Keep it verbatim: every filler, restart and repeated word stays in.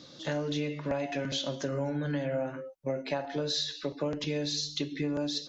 Elegiac writers of the Roman era were Catullus, Propertius, Tibullus,